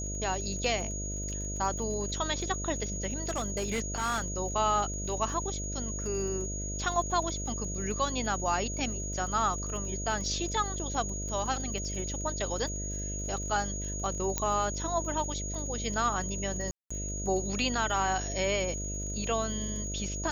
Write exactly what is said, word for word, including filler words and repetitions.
야, 이게 나도 처음에 시작할 때 진짜 힘들었는데 일단 너가 너가 하고 싶은 그 창업하고 싶은 그 물건이나 뭐 아이템이 있잖아. 그럼 일단 시장 조사부터 하는 게 제일 첫 번째거든. 약간 아, 너가 창업을 하고 싶은 곳이나 아니면은 뭐 우리나라에 이런 비슷한